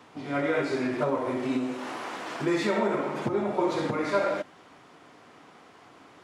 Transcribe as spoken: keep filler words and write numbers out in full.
funcionalidades en el Estado argentino. Le decía, bueno, podemos conceptualizar